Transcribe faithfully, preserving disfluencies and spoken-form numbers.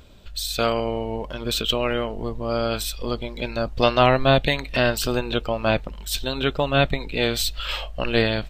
So in this tutorial we was looking in the planar mapping and cylindrical mapping. Cylindrical mapping is only